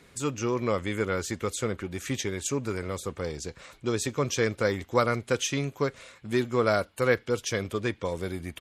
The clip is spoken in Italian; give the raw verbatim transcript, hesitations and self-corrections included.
Mezzogiorno a vivere la situazione più difficile nel sud del nostro paese, dove si concentra il quarantacinque virgola tre per cento dei poveri di